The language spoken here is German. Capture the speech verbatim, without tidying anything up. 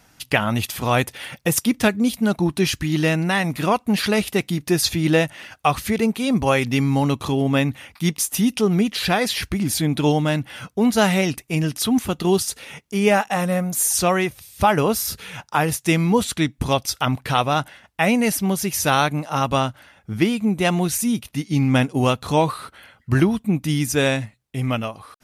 Gar nicht, Freud. Es gibt halt nicht nur gute Spiele, nein, grottenschlechte gibt es viele. Auch für den Gameboy, dem monochromen, gibt's Titel mit Scheiß-Spielsyndromen. Unser Held ähnelt zum Verdruss eher einem, sorry, Phallus, als dem Muskelprotz am Cover. Eines muss ich sagen, aber wegen der Musik, die in mein Ohr kroch, bluten diese immer noch.